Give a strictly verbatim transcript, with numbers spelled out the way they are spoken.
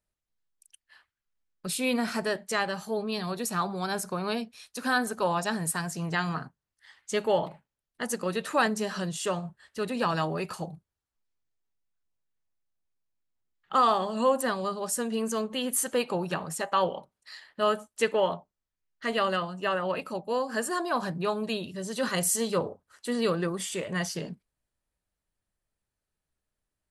我去那他的家的后面，我就想要摸那只狗，因为就看那只狗好像很伤心这样嘛。结果那只狗就突然间很凶，结果就咬了我一口。哦，然后讲我我生平中第一次被狗咬，吓到我。然后结果它咬了咬了我一口过后，可是它没有很用力，可是就还是有就是有流血那些。